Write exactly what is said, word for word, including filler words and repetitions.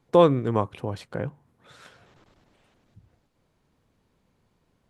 어떤 음악 좋아하실까요?